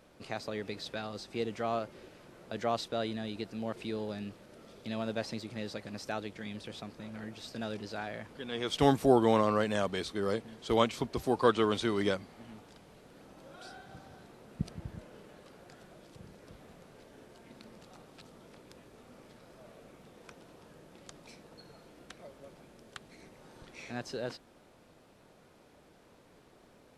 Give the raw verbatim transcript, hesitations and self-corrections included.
Cast all your big spells. If you had to draw a draw spell, you know, you get the more fuel, and you know, one of the best things you can hit is like a Nostalgic Dreams or something, or just another Desire. Okay, now you have Storm four going on right now, basically, right? Mm-hmm. So why don't you flip the four cards over and see what we got? And that's that's.